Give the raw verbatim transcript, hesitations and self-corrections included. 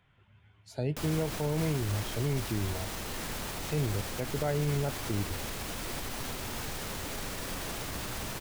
最近の公務員の初任給はせんろっぴゃくばいになっている。